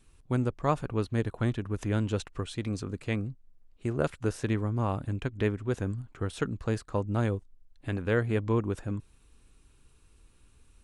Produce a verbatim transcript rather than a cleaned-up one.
When the prophet was made acquainted with the unjust proceedings of the king, he left the city Ramah, and took David with him to a certain place called Naioth, and there he abode with him.